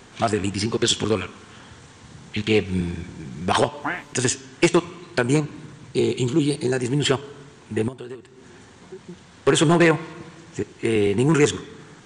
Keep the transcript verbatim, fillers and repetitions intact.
más de veinticinco pesos por dólar, el que mmm, bajó. Entonces, esto también eh, influye en la disminución del monto de deuda. Por eso no veo eh, ningún riesgo